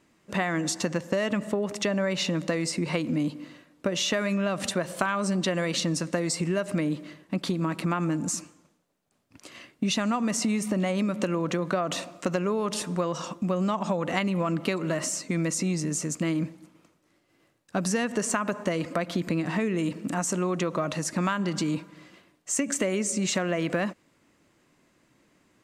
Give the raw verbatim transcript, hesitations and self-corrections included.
Parents to the third and fourth generation of those who hate me, but showing love to a thousand generations of those who love me and keep my commandments. You shall not misuse the name of the Lord your God, for the Lord will, will not hold anyone guiltless who misuses his name. Observe the Sabbath day by keeping it holy, as the Lord your God has commanded you. Six days you shall labor